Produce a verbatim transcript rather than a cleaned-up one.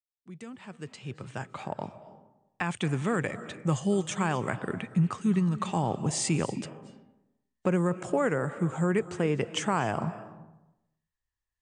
We don't have the tape of that call. After the verdict, the whole trial record, including the call, was sealed. But a reporter who heard it played at trial